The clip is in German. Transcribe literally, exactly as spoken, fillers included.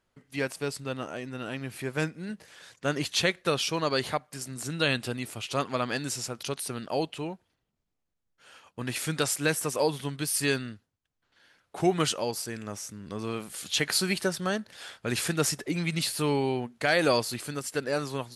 wie als wärst du in, deiner, in deinen eigenen vier Wänden, dann ich check das schon, aber ich habe diesen Sinn dahinter nie verstanden, weil am Ende ist es halt trotzdem ein Auto und ich finde, das lässt das Auto so ein bisschen komisch aussehen lassen. Also checkst du, wie ich das meine? Weil ich finde, das sieht irgendwie nicht so geil aus. Ich finde, das sieht dann eher so nach